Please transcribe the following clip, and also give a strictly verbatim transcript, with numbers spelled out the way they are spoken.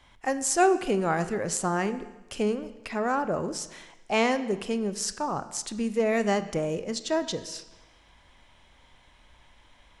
And so King Arthur assigned King Carados and the King of Scots to be there that day as judges.